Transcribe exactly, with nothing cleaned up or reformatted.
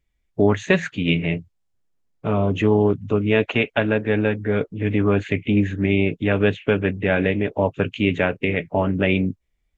courses किए हैं अ, जो दुनिया के अलग अलग यूनिवर्सिटीज में या विश्वविद्यालय में ऑफर किए जाते हैं ऑनलाइन